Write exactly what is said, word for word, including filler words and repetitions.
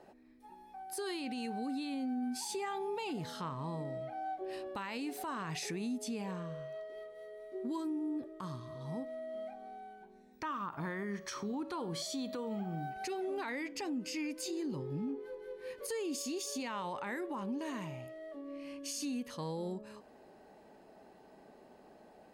醉里吴音相媚好，白发谁家翁媪。大儿锄豆溪东，中儿正织鸡笼。最喜小儿王赖，溪头